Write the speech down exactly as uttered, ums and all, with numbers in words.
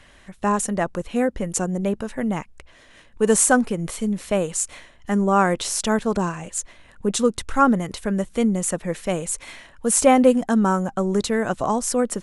fastened up with hairpins on the nape of her neck, with a sunken, thin face and large, startled eyes, which looked prominent from the thinness of her face, was standing among a litter of all sorts of